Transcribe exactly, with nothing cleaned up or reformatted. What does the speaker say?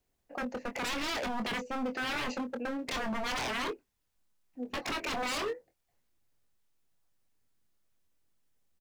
كنت فاكراها المدرسين بتوعي عشان كلهم كانوا بابا اعلام. وفاكرة كمان